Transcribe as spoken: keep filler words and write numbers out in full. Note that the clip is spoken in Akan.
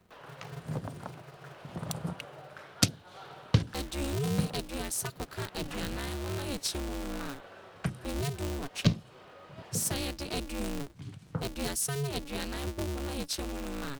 Aduonu ne aduasa kɔka aduanan ho na yɛkyɛ mu a ɛnyɛ dunwɔtwe. Sɛ yɛde aduonu, aduasa ne aduanan bɔ ho na yɛkyɛ mu a